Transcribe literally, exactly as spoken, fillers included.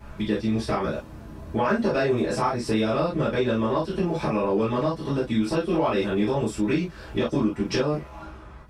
المستعملة. وعن تباين أسعار السيارات ما بين المناطق المحررة والمناطق التي يسيطر عليها النظام السوري، يقول التجار: